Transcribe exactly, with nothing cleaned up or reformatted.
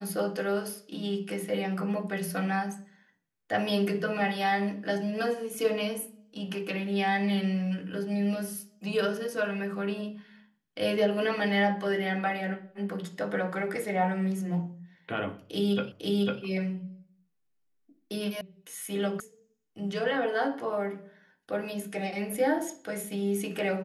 nosotros y que serían como personas también que tomarían las mismas decisiones y que creerían en los mismos dioses o a lo mejor y eh, de alguna manera podrían variar un poquito, pero creo que sería lo mismo. Claro. Y, y, em, y si lo yo la verdad por, por mis creencias, pues sí, sí creo